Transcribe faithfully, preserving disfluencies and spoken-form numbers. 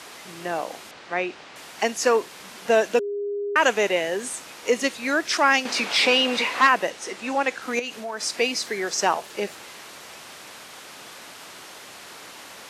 no, right? And so the, the out of it is, is if you're trying to change habits, if you want to create more space for yourself, if